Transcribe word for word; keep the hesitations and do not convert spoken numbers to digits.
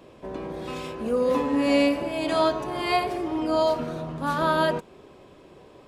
Yo me lo tengo para